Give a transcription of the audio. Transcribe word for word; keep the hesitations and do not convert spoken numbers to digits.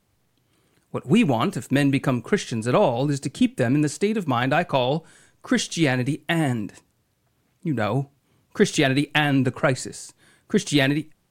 What we want, if men become Christians at all, is to keep them in the state of mind I call Christianity and. You know, Christianity and the crisis. Christianity